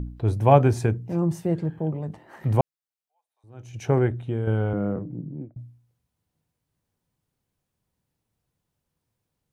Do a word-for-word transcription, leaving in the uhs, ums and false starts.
to je dvadeset... Imam svijetli pogled. Znači čovjek je